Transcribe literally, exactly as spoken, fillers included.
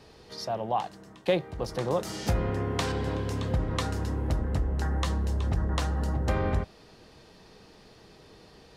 said a lot. Okay, let's take a look.